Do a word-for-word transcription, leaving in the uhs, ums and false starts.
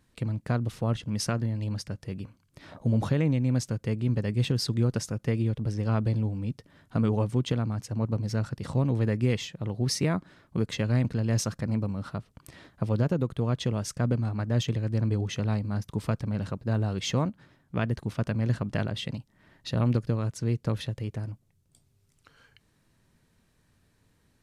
כמנכ"ל בפועל של משרד לעניינים אסטרטגיים. הוא מומחה לעניינים אסטרטגיים בדגש על סוגיות אסטרטגיות בזירה הבינלאומית, המעורבות של המעצמות במזרח התיכון ובדגש על רוסיה ובקשריה עם כללי השחקנים במרחב. עבודת הדוקטורט שלו עסקה במעמדה של ירדן בירושלים מאז תקופת המלך עבדאללה הראשון ועד לתקופת המלך עבדאללה השני. שלום דוקטור צבי, טוב שאתה איתנו.